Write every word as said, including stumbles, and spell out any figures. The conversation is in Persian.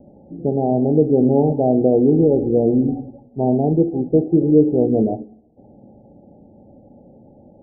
که معامل به نوع در لایه اجرایی مانند پوششی روی کرنل است.